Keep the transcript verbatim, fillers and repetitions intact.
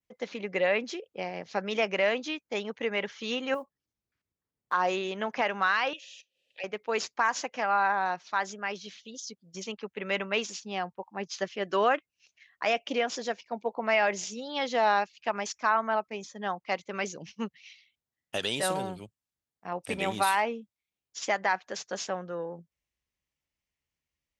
ter filho grande, é, família grande, tenho o primeiro filho, aí não quero mais, aí depois passa aquela fase mais difícil, que dizem que o primeiro mês assim, é um pouco mais desafiador, aí a criança já fica um pouco maiorzinha, já fica mais calma, ela pensa, não, quero ter mais um. É bem então, isso mesmo, viu? A opinião é vai, isso. Se adapta à situação do,